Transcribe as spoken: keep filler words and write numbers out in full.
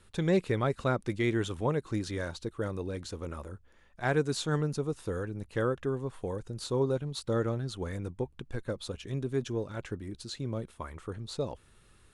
To make him, I clapped the gaiters of one ecclesiastic round the legs of another, added the sermons of a third and the character of a fourth, and so let him start on his way in the book to pick up such individual attributes as he might find for himself.